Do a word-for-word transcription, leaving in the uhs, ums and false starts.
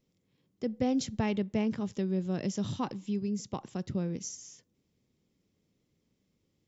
the bench by the bank of the river is a hot viewing spot for tourists